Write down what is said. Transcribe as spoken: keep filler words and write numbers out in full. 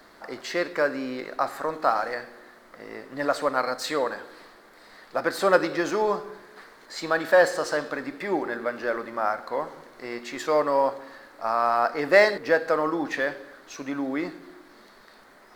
e cerca di affrontare eh, nella sua narrazione. La persona di Gesù si manifesta sempre di più nel Vangelo di Marco e ci sono uh, eventi che gettano luce su di lui,